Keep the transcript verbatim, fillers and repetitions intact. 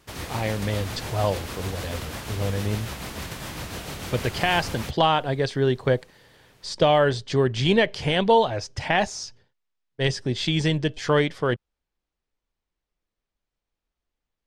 Iron Man twelve or whatever. You know what I mean? But the cast and plot, I guess, really quick, stars Georgina Campbell as Tess. Basically, she's in Detroit for a